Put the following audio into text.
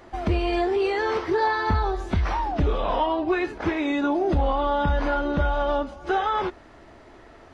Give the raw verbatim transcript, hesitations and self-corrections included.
Feel you close. You'll always be the one I love the